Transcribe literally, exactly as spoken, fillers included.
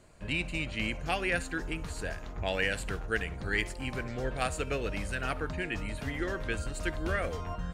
D T G Polyester Ink Set. Polyester printing creates even more possibilities and opportunities for your business to grow.